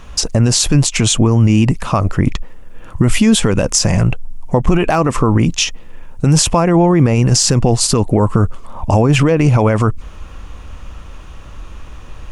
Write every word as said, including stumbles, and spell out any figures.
and the spinstress will need concrete. Refuse her that sand, or put it out of her reach, then the spider will remain a simple silk worker, always ready, however,